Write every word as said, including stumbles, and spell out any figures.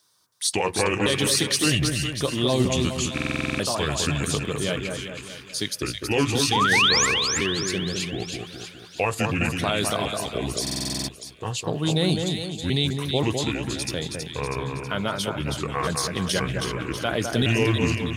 Started playing at the age of sixteen. Got loads of sixteen. Loads of senior periods in this sport. I think we need players that are quality. That's what we need. We need quality in this team. And that's what we need to inject. That is the need.